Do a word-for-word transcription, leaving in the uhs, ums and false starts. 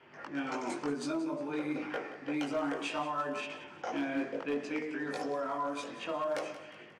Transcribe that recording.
You know, presumably these aren't charged. Uh, they take three or four hours to charge.